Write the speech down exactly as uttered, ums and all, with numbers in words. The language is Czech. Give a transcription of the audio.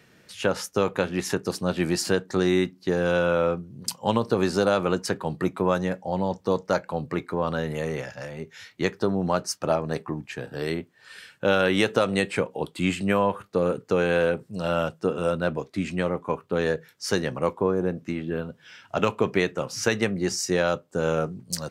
Často každý se to snaží vysvětlit. Ono to vyzerá velice komplikovaně, ono to tak komplikované nie je. Hej. Je k tomu mať správné kluče. Hej. Je tam něco o týždňoch, to, to je, to, nebo týždňorokoch, to je sedm rokov jeden týždeň a dokopy je tam sedemdesiat